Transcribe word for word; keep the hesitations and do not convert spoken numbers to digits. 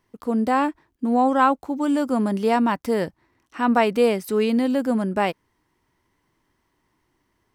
फरखुन्दा न'आव रावखौबो लोगो मोनलिया माथो, हामबाय दे जयैनो लोगो मोनबाय।